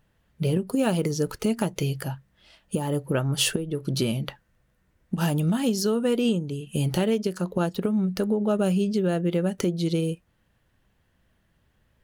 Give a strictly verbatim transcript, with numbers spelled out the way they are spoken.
Reero ku yaherize kuteekateeka yarekura mushwa egyo kugyenda. Bwanyuma aha izooba erindi entare egyo ekakwatira omu mutego gw'abahiigi babaire bategire.